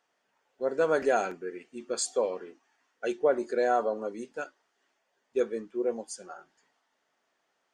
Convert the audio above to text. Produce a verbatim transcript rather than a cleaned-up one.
Guardava gli alberi, i pastori, ai quali creava una vita di avventure emozionanti.